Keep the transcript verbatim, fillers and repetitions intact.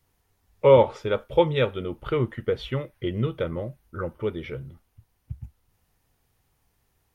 Or, c'est la première de nos préoccupations et notamment l'emploi des jeunes.